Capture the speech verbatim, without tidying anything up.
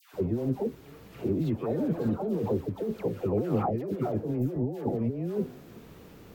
Obviamente, y por eso, por supuesto, pero bueno, hay que